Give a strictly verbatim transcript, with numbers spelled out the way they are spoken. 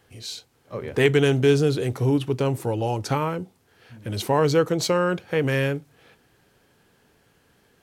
Oh, yeah. They've been in business in cahoots with them for a long time. And as far as they're concerned, hey, man,